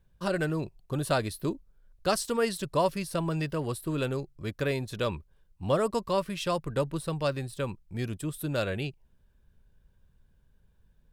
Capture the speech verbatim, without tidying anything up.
ఉదాహరణను కొనసాగిస్తూ, customized coffee సంబంధిత వస్తువులను విక్రయించడం మరొక కాఫీ షాప్ డబ్బు సంపాదించడం మీరు చూస్తున్నారని